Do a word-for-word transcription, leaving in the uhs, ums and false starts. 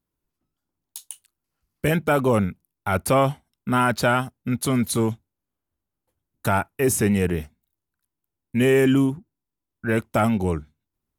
Pentagon atọ na-acha ntụ ntụ ka esenyere n'elu rectangle.